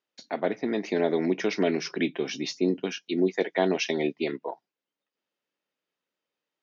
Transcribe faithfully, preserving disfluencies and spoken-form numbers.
Aparece mencionado en muchos manuscritos distintos y muy cercanos en el tiempo.